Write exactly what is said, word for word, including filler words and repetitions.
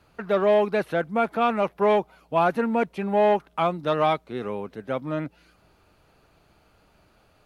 The rogue that said McConnell broke wasn't much invoked on the rocky road to Dublin.